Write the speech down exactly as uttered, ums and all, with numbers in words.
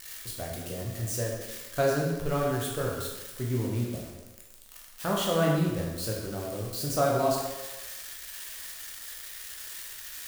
was back again and said, "Cousin, put on your spurs, for you will need them." "How shall I need them," said Rinaldo, "since I have lost